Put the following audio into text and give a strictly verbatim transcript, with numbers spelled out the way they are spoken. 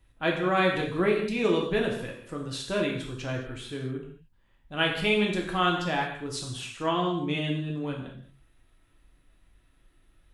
I derived a great deal of benefit from the studies which I pursued, and I came into contact with some strong men and women.